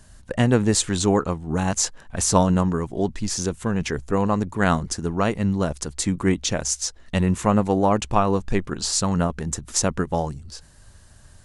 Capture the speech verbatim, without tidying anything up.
the end of this resort of rats, I saw a number of old pieces of furniture thrown on the ground to the right and left of two great chests, and in front of a large pile of papers sewn up into separate volumes.